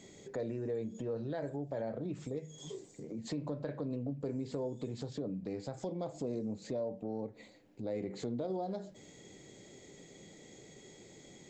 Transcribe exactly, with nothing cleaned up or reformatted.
calibre veintidós largo para rifle, eh, sin contar con ningún permiso o autorización. De esa forma fue denunciado por la Dirección de Aduanas